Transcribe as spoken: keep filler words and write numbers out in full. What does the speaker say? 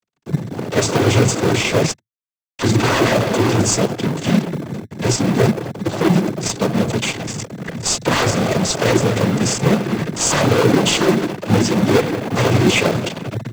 Esta gesta счастья возникает рецептом если стопнет счастье. С праздником, с праздником весны, самое лучшее на земле, англичанки.